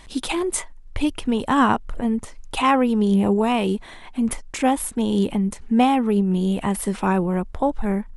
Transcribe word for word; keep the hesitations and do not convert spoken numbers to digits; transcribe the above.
He can't pick me up and carry me away and dress me and marry me as if I were a pauper.